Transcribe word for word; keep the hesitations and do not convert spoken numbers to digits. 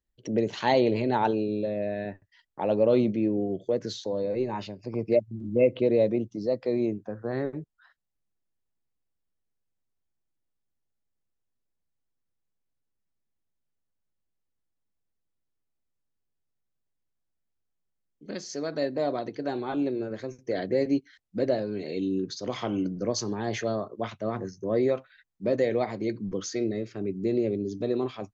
بنتحايل هنا على ال- على قرايبي واخواتي الصغيرين عشان فكره يا ابني ذاكر يا بنتي ذاكري، انت فاهم. بس بدأت بقى بعد كده يا معلم، ما دخلت إعدادي بدأ ال- بصراحة الدراسة معايا شوية واحدة واحدة تتغير. بدأ الواحد يكبر سنة يفهم الدنيا. بالنسبة لي مرحلة